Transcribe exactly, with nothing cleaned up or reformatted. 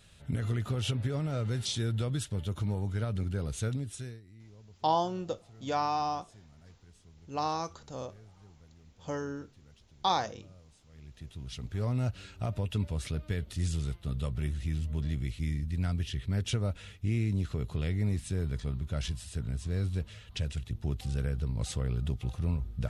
Nekoliko šampiona već dobismo tokom ovog radnog dela sedmice. And ja locked her eye. Osvojili titulu šampiona, a potom posle pet izuzetno dobrih, izbudljivih i dinamičnih mečeva i njihove koleginice, dakle odbojkašice Crvene zvezde, četvrti put za redom osvojile duplu krunu. Da.